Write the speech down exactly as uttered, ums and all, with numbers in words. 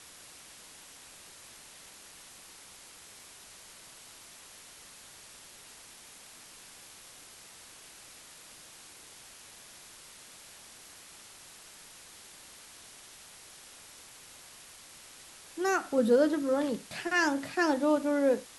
那我觉得，就比如说你看看了之后，就是